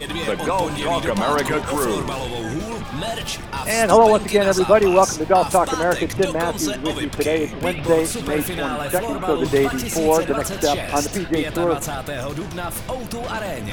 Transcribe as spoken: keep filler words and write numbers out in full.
The Golf Talk America crew. And hello once again, everybody. Welcome to Golf Talk America. Tim Matthews with you today. It's Wednesday, May twenty-second, so the day before the next step on the P G A Tour.